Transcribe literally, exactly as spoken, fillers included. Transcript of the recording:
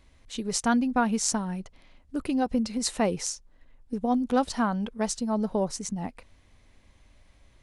She was standing by his side, looking up into his face, with one gloved hand resting on the horse's neck.